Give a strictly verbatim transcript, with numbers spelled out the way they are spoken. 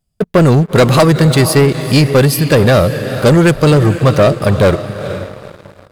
కనురెప్పను ప్రభావితం చేసే ఈ పరిస్థితి అయినా కనురెప్పల రుగ్మత అంటారు.